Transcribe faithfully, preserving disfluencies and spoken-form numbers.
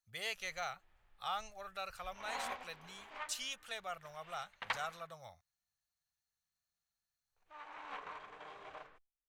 बे केकआ आं अर्डार खालामनाय चकलेटनि थि फ्लेभार नङाब्ला जारला दङ।